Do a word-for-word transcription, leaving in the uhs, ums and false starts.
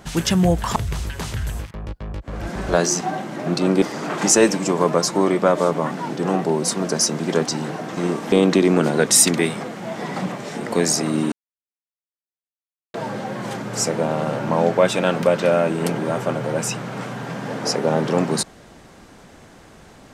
which are more lazi ndinge besides kuchova baskori baba baba ndinombo simudza simbikira ti endiri munhu akati simbei because saka maoko acho anobata yindu afana kakasi saka ndirombo